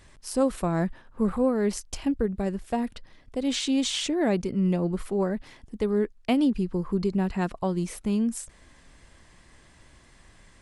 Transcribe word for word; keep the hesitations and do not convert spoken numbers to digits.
So far, her horror is tempered by the fact that as she is sure I didn't know before that there were any people who did not have all these things.